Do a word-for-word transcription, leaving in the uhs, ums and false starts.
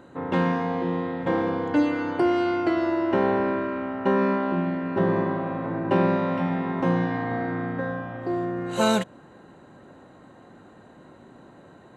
하루